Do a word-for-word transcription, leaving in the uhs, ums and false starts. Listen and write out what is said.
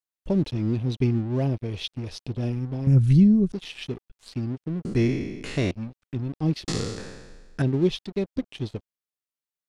Ponting has been ravished yesterday by a view of the ship seen from a big cave in an iceberg, and wished to get pictures of it.